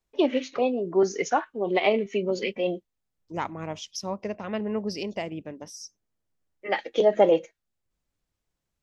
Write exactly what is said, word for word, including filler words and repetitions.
مفيش تاني جزء صح ولا قالوا في جزء تاني؟ لا معرفش، بس هو كده اتعمل منه جزئين تقريبا بس. لا كده ثلاثة.